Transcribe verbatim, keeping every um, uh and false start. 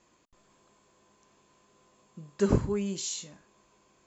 дохуища